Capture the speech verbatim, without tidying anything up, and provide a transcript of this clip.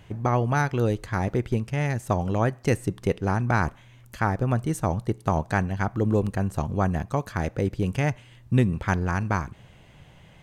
เบามากเลยขายไปเพียงแค่สองร้อยเจ็ดสิบเจ็ดล้านบาทขายเป็นวันที่สองติดต่อกันนะครับรวมๆกันสองวันน่ะก็ขายไปเพียงแค่ หนึ่งพันล้านบาท